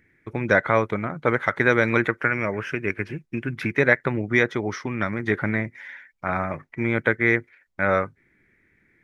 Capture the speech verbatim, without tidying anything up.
এরকম দেখা হতো না, তবে খাকিদা বেঙ্গল চ্যাপ্টার আমি অবশ্যই দেখেছি। কিন্তু জিতের একটা মুভি আছে অসুর নামে, যেখানে আহ তুমি ওটাকে